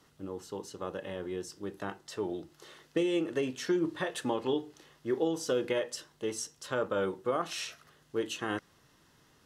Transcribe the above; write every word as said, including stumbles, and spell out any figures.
and all sorts of other areas with that tool. Being the true pet model, you also get this turbo brush, which has